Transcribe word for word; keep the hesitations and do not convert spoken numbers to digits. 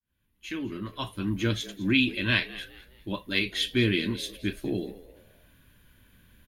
Children often just re-enact what they experienced before.